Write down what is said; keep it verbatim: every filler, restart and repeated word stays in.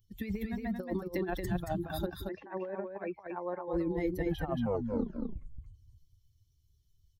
Dwi ddim yn meddwl mai dyna'r cyfan, achos mae llawer o gwaith dal ar ôl i'w wneud yn y rhan.